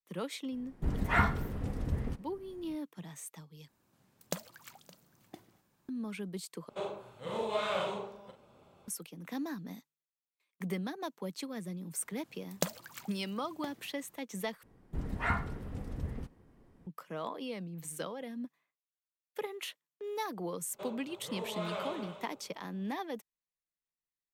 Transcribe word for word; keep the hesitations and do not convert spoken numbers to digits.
roślin i traw. Bujnie porastał je. Może być tu sukienka mamy. Gdy mama płaciła za nią w sklepie, nie mogła przestać zachwycać krojem i wzorem. Wręcz na głos, publicznie przy Nikoli, tacie, a nawet